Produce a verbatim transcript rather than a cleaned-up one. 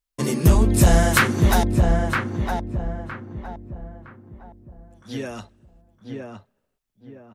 And in no time. Yeah, yeah, yeah.